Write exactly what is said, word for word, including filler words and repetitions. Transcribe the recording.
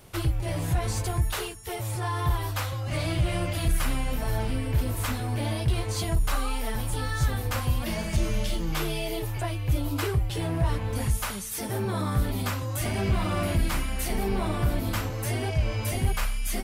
Keep it fresh, don't keep it fly. Then you get smoother, you get smoother. Better get your weight up, get your weight up. If you can get it right, then you can rock this to the morning, to the morning, to the morning.